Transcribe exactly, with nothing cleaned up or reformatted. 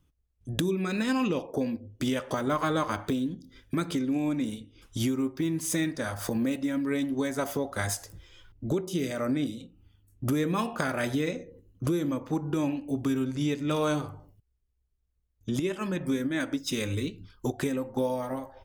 Dul ma neno lok kom pyeko alokaloka piny ma kilwongo ni European Centre for Medium Range Weather Forecast gutyero ni dwe ma okato aye dwe ma pud dong obedo liet loyo. Lieto me dwe me abicel-li okelo goro